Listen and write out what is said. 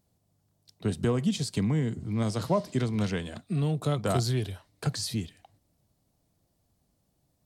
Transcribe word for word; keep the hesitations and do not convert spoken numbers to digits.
То есть биологически мы на захват и размножение. Ну, как да. звери. Как звери.